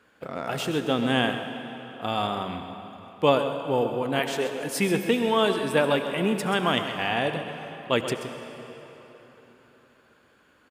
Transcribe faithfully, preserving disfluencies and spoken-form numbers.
Uh, I should have done that. Um, but, well, when actually, see, the thing was, is that, like, anytime I had, like, to